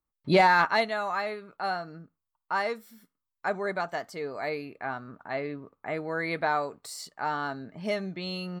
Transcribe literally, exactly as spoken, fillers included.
Yeah, I know. I've um I've I worry about that too. I um I I worry about um him being